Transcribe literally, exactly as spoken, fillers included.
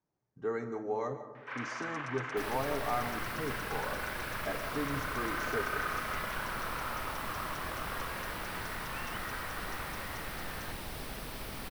During the war, he served with the Royal Army Tank Corps at Finsbury Circus.